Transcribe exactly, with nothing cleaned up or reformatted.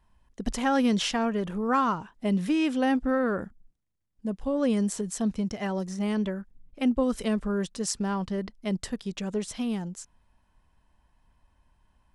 The battalion shouted hurrah and vive l'empereur. Napoleon said something to Alexander, and both emperors dismounted and took each other's hands.